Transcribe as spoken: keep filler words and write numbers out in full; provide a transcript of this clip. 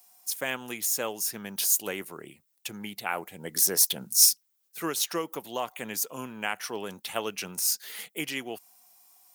His family sells him into slavery to mete out an existence. Through a stroke of luck and his own natural intelligence, A J will